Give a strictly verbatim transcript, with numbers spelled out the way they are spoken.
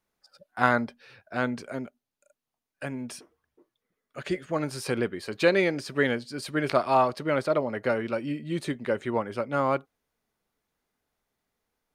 And and and and I keep wanting to say Libby. So Jenny and Sabrina. Sabrina's like, oh, to be honest, I don't want to go. Like you, you two can go if you want. He's like, no, I